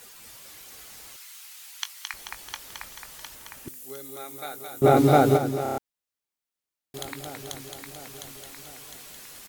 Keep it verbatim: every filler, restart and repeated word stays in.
lambat lambat